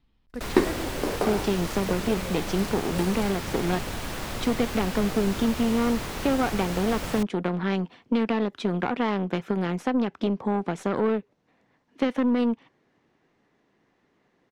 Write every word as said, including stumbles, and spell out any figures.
Giờ chèn so với việc để chính phủ đứng ra lập dự luật. Chủ tịch Đảng Cầm quyền Kim Ki-yeon kêu gọi đảng đối lập Dân chủ đồng hành nêu ra lập trường rõ ràng về phương án sáp nhập Gimpo và Seoul. Về phần mình,